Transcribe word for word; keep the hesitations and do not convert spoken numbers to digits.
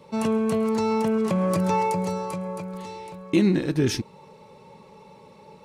In addition,